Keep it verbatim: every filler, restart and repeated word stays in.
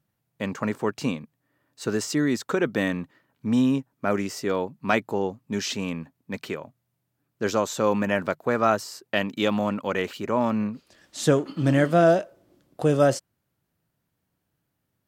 in twenty fourteen. So this series could have been me, Mauricio, Michael, Nushin, Nikhil. There's also Minerva Cuevas and Iamon Orejiron. So Minerva Cuevas